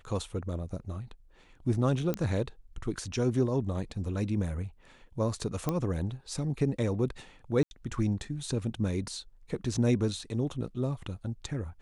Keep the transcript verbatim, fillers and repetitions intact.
Cosford Manor that night, with Nigel at the head, betwixt the jovial old knight and the Lady Mary, whilst at the farther end Samkin Aylward, wedged between two servant maids, kept his neighbours in alternate laughter and terror